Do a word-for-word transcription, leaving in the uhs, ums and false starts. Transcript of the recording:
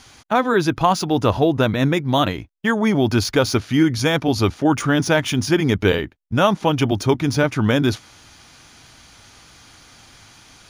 However, is it possible to hold them and make money? Here we will discuss a few examples of four transactions hitting at Bait. Non-fungible tokens have tremendous